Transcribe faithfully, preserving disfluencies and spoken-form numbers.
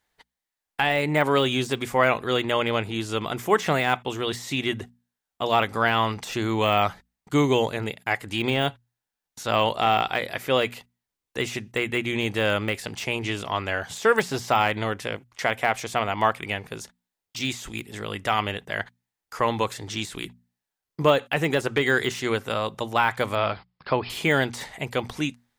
I never really used it before. I don't really know anyone who uses them. Unfortunately, Apple's really ceded a lot of ground to uh, Google in the academia. So uh, I, I feel like they should they, they do need to make some changes on their services side in order to try to capture some of that market again, because G Suite is really dominant there. Chromebooks and G Suite. But I think that's a bigger issue with the, the lack of a coherent and complete